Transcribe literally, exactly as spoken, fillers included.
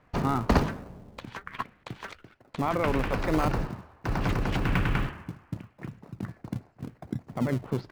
हाँ मार रहा हूँ सबके मार। अबे घुस